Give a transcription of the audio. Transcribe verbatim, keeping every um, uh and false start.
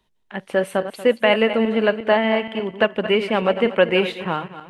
अच्छा, सबसे पहले तो मुझे लगता है कि उत्तर प्रदेश या मध्य प्रदेश था।